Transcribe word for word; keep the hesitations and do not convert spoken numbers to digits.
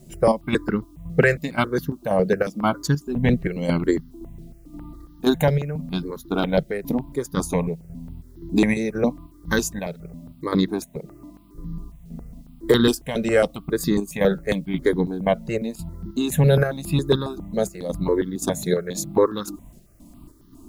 Gustavo Petro, frente al resultado de las marchas del veintiuno de abril. El camino es mostrarle a Petro que está solo, dividirlo, aislarlo, manifestó. El ex candidato presidencial Enrique Gómez Martínez hizo un análisis de las masivas movilizaciones por las